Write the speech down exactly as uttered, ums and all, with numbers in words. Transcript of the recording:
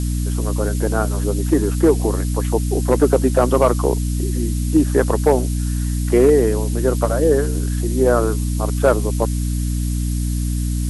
es unha cuarentena nos domicilios. Que ocurre? Pois o, o propio capitán do barco dice, propón, que o mellor para él sería marchar do porto